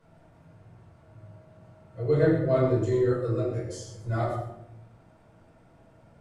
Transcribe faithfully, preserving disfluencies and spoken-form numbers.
I would have won the Junior Olympics, not